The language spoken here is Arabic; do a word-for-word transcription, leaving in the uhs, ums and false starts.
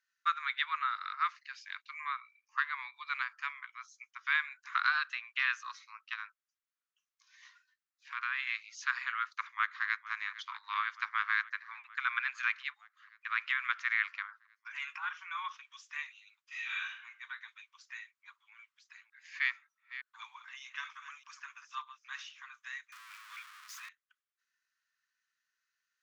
بعد ما اجيبه انا هفكس يعني، طول ما الحاجة موجودة انا هكمل، بس انت فاهم انت حققت انجاز اصلا كده، فده يسهل ويفتح معاك حاجات تانية ان شاء الله، ويفتح معاك حاجات تانية، ممكن لما ننزل اجيبه نبقى نجيب الماتيريال كمان. يعني انت عارف ان هو في البستان، يعني هنجيبها جنب البستان، جنب مول البستان. فين؟ هو هي جنب مول البستان بالظبط، ماشي خمس دقايق من مول البستان.